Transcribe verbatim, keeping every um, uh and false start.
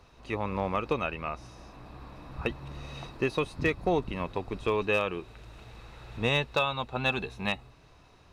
基本ノーマルとなります。はい。で、そして後期の特徴であるメーターのパネルですね。